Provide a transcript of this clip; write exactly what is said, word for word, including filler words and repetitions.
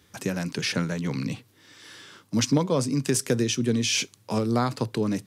hát jelentősen lenyomni. Most maga az intézkedés ugyanis a láthatóan egy